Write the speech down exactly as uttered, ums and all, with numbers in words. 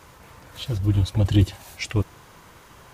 Сейчас будем смотреть, что